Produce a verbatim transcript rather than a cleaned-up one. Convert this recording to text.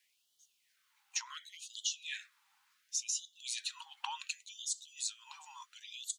Чумаков начиная. Соседний затянул тонким голоском заунывную перелеску